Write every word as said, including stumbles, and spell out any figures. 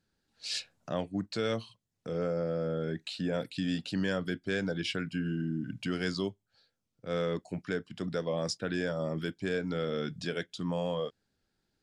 un routeur euh, qui, a, qui, qui met un V P N à l'échelle du, du réseau euh, complet plutôt que d'avoir installé un V P N euh, directement euh,